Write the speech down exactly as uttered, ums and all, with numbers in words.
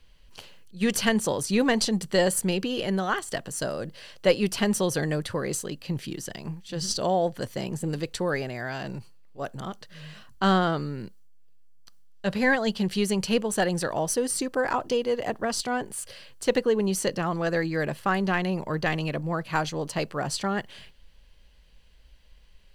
Utensils. You mentioned this maybe in the last episode, that utensils are notoriously confusing. Just mm-hmm. all the things in the Victorian era and whatnot. Um, apparently confusing table settings are also super outdated at restaurants. Typically when you sit down, whether you're at a fine dining or dining at a more casual type restaurant,